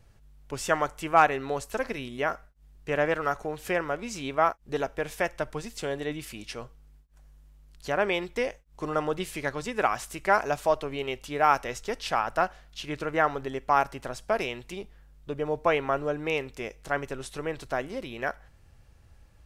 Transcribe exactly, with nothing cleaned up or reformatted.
Possiamo attivare il mostra griglia per avere una conferma visiva della perfetta posizione dell'edificio. Chiaramente, con una modifica così drastica, la foto viene tirata e schiacciata, ci ritroviamo delle parti trasparenti, dobbiamo poi manualmente, tramite lo strumento taglierina,